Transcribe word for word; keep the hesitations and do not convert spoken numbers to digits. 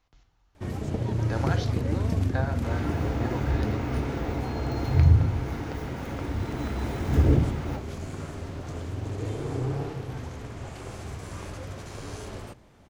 Домашний? Ну, да, да.